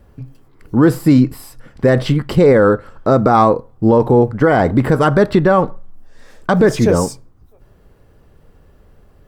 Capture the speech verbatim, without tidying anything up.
receipts that you care about local drag, because I bet you don't. I bet it's you just, don't.